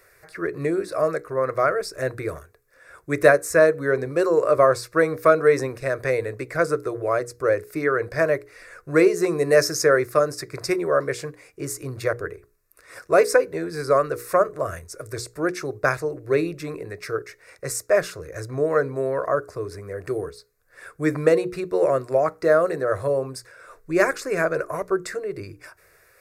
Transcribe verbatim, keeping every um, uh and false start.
accurate news on the coronavirus and beyond. With that said, we are in the middle of our spring fundraising campaign, and because of the widespread fear and panic, raising the necessary funds to continue our mission is in jeopardy. LifeSite News is on the front lines of the spiritual battle raging in the church, especially as more and more are closing their doors. With many people on lockdown in their homes, we actually have an opportunity